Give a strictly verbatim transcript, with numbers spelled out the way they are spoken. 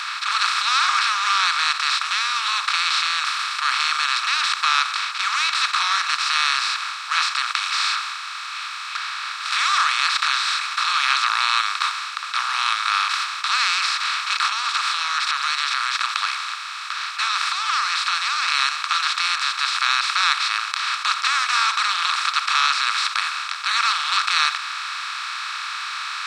When the flowers arrive at this new location for him at his new spot, he reads the card that says, "Rest in peace." Furious, because Chloe has the wrong, the wrong uh, place, he calls the florist to register his complaint. Now the florist, on the other hand, understands his dissatisfaction, but they're now going to look for the positive spin. They're going to look at